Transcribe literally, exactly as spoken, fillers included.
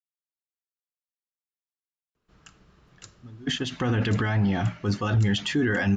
Magusha's brother Dobrynya was Vladimir's tutor and